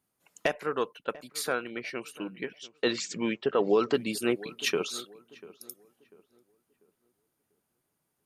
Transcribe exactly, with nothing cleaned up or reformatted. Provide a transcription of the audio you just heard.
È prodotto da Pixar Animation Studios e distribuito da Walt Disney Pictures.